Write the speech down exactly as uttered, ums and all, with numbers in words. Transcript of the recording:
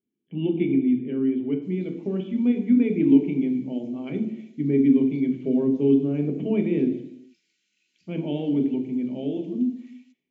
looking in these areas with me. And of course, you may you may be looking in all nine. You may be looking in four of those nine. The point is, I'm always looking in all of them.